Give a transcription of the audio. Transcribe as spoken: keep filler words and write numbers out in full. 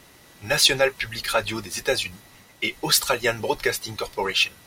National Public Radio des États-Unis et Australian Broadcasting Corporation.